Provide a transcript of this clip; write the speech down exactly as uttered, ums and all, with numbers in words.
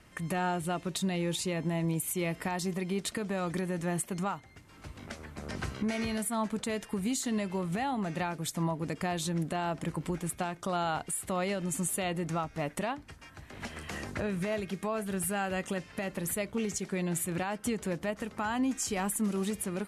Da započne još jedna emisija Kaži Dragička Beograda dvesta dva. Meni je na samom početku više nego veoma drago što mogu da kažem da preko puta stakla stoje, odnosno sede dva Petra. Veliki pozdrav za, dakle, Petra Sekulića koji nam se vratio, tu je Petar Panić, ja sam Ružica Vrh